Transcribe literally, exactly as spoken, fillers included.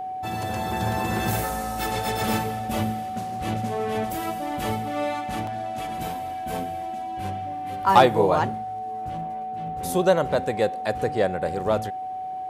අයිබෝවන් සූදානම් පැත්තගත් ඇත්ත කියන්නට හිරුරාත්‍රි